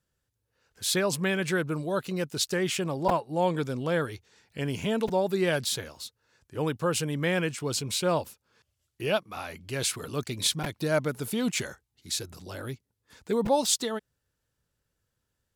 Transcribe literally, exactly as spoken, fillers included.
The sales manager had been working at the station a lot longer than Larry, and he handled all the ad sales. The only person he managed was himself. "Yep, I guess we're looking smack dab at the future," he said to Larry. They were both staring